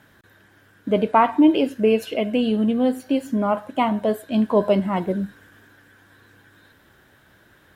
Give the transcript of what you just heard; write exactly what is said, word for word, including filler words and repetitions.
The department is based at the university's North Campus in Copenhagen.